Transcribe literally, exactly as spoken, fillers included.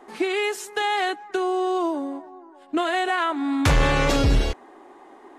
Dijiste tú, no era amor.